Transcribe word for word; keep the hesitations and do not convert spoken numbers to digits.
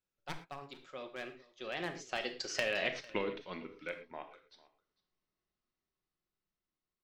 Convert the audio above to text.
bug bounty program, Joanna decided to sell the exploit on the black market.